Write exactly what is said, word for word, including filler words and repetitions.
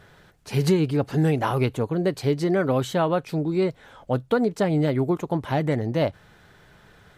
제재 얘기가 분명히 나오겠죠. 그런데 제재는 러시아와 중국이 어떤 입장이냐 이걸 조금 봐야 되는데